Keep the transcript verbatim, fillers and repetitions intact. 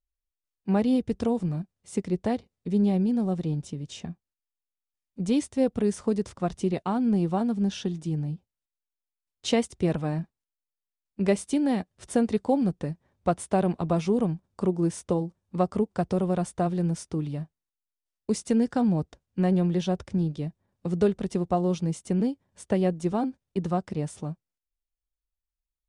Мария Петровна, секретарь Вениамина Лаврентьевича. Действие происходит в квартире Анны Ивановны Шельдиной. Часть первая. Гостиная, в центре комнаты, под старым абажуром, круглый стол, вокруг которого расставлены стулья. У стены комод, на нем лежат книги, вдоль противоположной стены стоят диван и два кресла.